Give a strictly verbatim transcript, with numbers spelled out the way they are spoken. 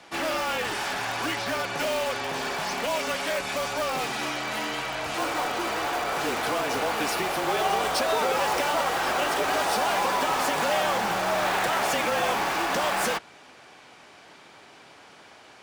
Richard Dawn scores again for France. He cries it off his feet for Wales on the chip through this Gallagher, and it's going to try for Darcy Graham. Darcy Graham, Dodson.